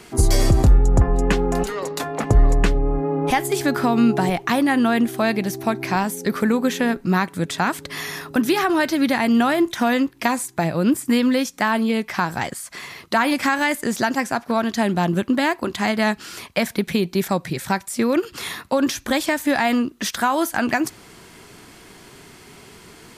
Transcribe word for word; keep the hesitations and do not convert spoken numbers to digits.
Herzlich willkommen bei einer neuen Folge des Podcasts Ökologische Marktwirtschaft. Und wir haben heute wieder einen neuen, tollen Gast bei uns, nämlich Daniel Kareis. Daniel Kareis ist Landtagsabgeordneter in Baden-Württemberg und Teil der F D P-D V P-Fraktion und Sprecher für einen Strauß an ganz